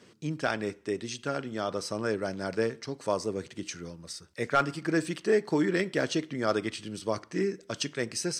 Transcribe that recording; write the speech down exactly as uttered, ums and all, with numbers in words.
İnternette, dijital dünyada, sanal evrenlerde çok fazla vakit geçiriyor olması. Ekrandaki grafikte koyu renk gerçek dünyada geçirdiğimiz vakti, açık renk ise